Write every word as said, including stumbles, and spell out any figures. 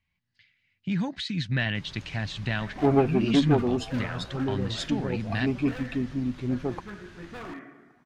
He hopes he's managed to cast doubt, reasonable doubt, on the story Matt...